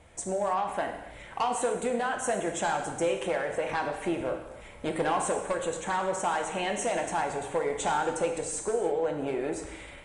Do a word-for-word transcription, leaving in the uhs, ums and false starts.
more often. Also, do not send your child to daycare if they have a fever. You can also purchase travel-size hand sanitizers for your child to take to school and use.